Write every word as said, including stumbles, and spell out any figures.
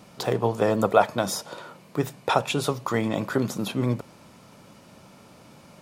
table there in the blackness, with patches of green and crimson swimming